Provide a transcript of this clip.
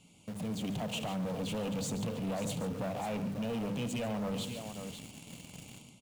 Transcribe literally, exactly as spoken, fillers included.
things we touched on that was really just the tip of the iceberg, but I know you're busy. I want to